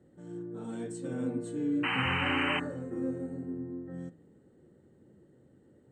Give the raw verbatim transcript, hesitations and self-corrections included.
I turn to heaven.